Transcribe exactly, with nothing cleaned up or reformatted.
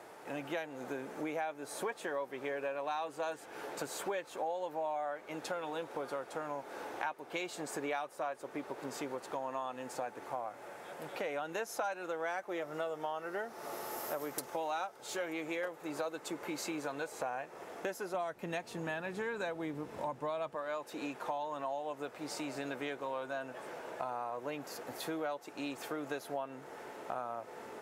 And again, the, we have the switcher over here that allows us to switch all of our internal inputs, our internal applications to the outside so people can see what's going on inside the car. Okay, on this side of the rack we have another monitor that we can pull out. Show you here with these other two P Cs on this side. This is our connection manager that we've brought up our L T E call, and all of the P Cs in the vehicle are then uh, linked to L T E through this one uh,